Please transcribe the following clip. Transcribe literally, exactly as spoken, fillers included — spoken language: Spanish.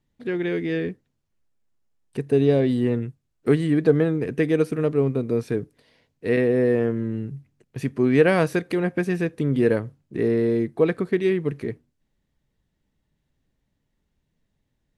Yo creo que, que estaría bien. Oye, yo también te quiero hacer una pregunta entonces. Em, si pudieras hacer que una especie se extinguiera, eh, ¿cuál escogerías y por qué?